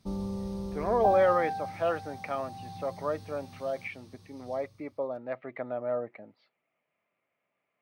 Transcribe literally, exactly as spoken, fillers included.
The rural areas of Harrison County saw greater interaction between white people and African Americans.